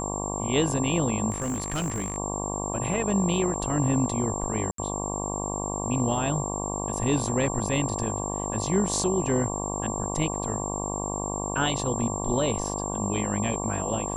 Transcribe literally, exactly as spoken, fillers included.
He is an alien from his country, but heaven may return him to your prayers. Meanwhile, as his representative, as your soldier and protector, I shall be blessed in wearing out my life.